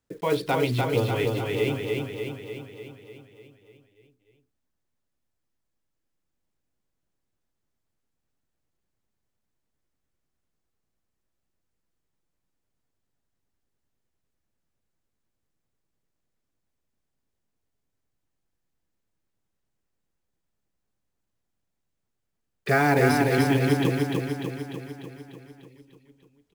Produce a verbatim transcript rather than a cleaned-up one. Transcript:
Você pode estar me indicando aí também. Cara, esse filme é muito, muito, muito, muito, muito, muito, muito, muito, muito, muito